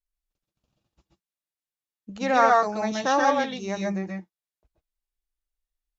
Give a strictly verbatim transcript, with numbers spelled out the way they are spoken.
Геракл. Начало легенды.